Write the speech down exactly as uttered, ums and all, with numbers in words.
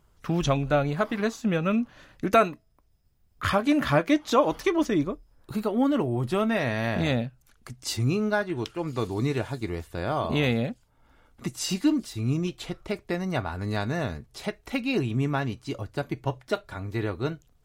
두 정당이 합의를 했으면은 일단 가긴 가겠죠. 어떻게 보세요, 이거? 그러니까 오늘 오전에 예. 그 증인 가지고 좀 더 논의를 하기로 했어요. 예, 예. 근데 지금 증인이 채택되느냐 마느냐는 채택의 의미만 있지 어차피 법적 강제력은